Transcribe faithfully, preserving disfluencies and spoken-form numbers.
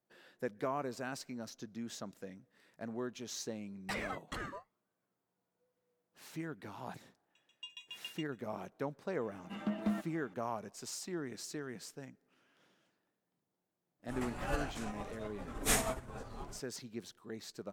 that God is asking us to do something and we're just saying no. Fear God. Fear God. Don't play around. Fear God. It's a serious, serious thing. And to encourage you in that area, it says he gives grace to the